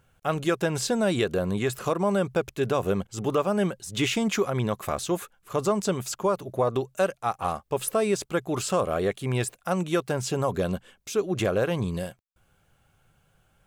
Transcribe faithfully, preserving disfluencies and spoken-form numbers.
Angiotensyna jeden jest hormonem peptydowym zbudowanym z dziesięciu aminokwasów wchodzącym w skład układu R A A. Powstaje z prekursora, jakim jest angiotensynogen przy udziale reniny.